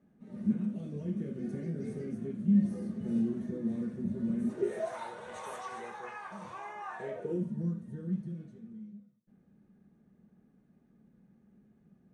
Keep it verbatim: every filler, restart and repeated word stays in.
Not unlike Evan Tanner says that he's going to root for a waterproof lens. They both work very diligently.